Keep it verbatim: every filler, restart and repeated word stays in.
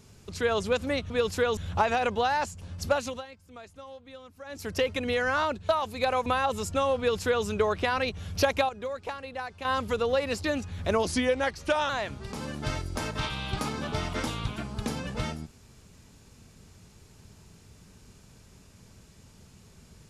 Trails with me. Wheel Trails, I've had a blast. Special thanks to my snowmobile and friends for taking me around. Oh, we got over miles of snowmobile trails in Door County. Check out door county dot com for the latest ins, and we'll see you next time.